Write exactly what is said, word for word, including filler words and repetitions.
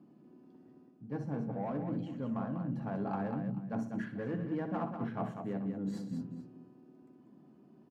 Deshalb räume ich für meinen Teil ein, dass die Schwellenwerte abgeschafft werden müssten.